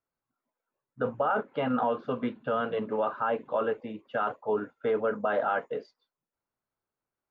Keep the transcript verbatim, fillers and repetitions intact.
The bark can also be turned into a high quality charcoal favored by artists.